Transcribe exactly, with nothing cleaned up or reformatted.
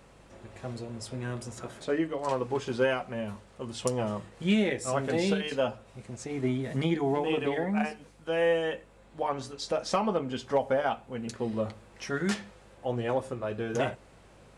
It comes on the swing arms and stuff. So you've got one of the bushes out now of the swing arm. Yes, I indeed. can see the you can see the needle roller needle, bearings. And they're ones that start. Some of them just drop out when you pull the. True. On the Elephant, they do that. Yeah.